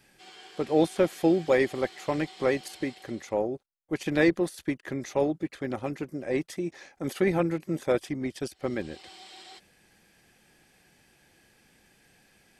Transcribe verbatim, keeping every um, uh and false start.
but also full-wave electronic blade speed control, which enables speed control between one hundred eighty and three hundred thirty meters per minute.